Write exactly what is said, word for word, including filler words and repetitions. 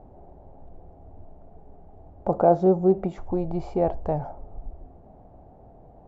покажи выпечку и десерты